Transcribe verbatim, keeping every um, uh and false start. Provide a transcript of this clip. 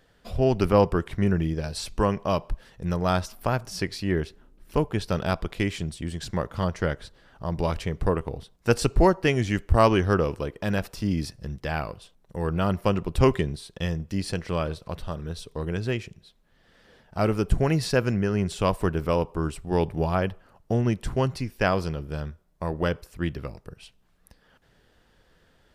whole developer community that has sprung up in the last five to six years focused on applications using smart contracts on blockchain protocols that support things you've probably heard of like N F Ts and DAOs, or non-fungible tokens and decentralized autonomous organizations. Out of the twenty-seven million software developers worldwide, only twenty thousand of them are Web three developers.